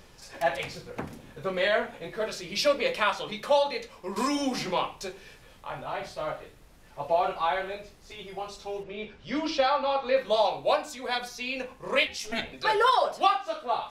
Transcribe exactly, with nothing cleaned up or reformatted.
At Exeter, the mayor, in courtesy, he showed me a castle. He called it Rougemont. And I started. A bard of Ireland, see, he once told me, you shall not live long once you have seen Richmond. My lord! What's o'clock?